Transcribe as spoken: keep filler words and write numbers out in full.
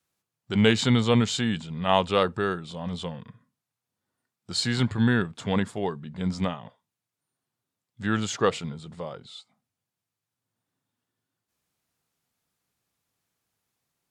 The nation is under siege, and now Jack Barrett is on his own. The season premiere of twenty-four begins now. Viewer discretion is advised.